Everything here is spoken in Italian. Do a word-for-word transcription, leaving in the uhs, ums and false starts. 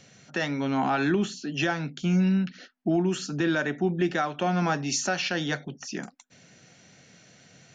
appartengono all'Ust-Janskij ulus della Repubblica Autonoma di Sacha-Jacuzia.